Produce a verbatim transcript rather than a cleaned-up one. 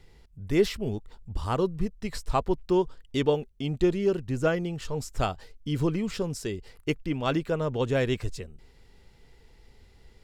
দেশমুখ ভারত ভিত্তিক স্থাপত্য এবং ইন্টেরিয়র ডিজাইনিং সংস্থা ইভোলিউশনসে একটি মালিকানা বজায় রেখেছেন।